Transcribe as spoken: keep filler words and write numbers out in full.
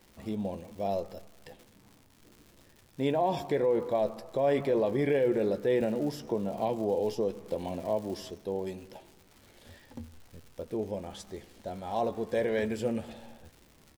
himon vältätte. Niin ahkeroikaat kaikella vireydellä teidän uskonne avua osoittamaan avussa tointa. Nytpä tuhon asti tämä alkutervehdys on